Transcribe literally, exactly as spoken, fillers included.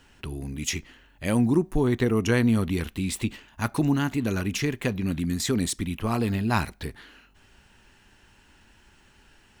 undici. È un gruppo eterogeneo di artisti accomunati dalla ricerca di una dimensione spirituale nell'arte.